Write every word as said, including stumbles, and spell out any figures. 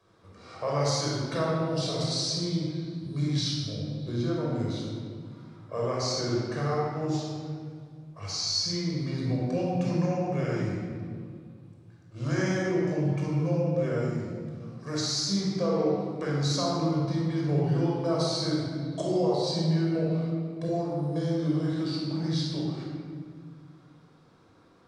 para acercarnos a sí mismo. ¿Leyeron eso? Al acercarnos a sí mismo. Pon tu nombre ahí. Léelo con tu nombre ahí. Recítalo pensando en ti mismo. Dios me acercó a sí mismo por medio de Jesucristo.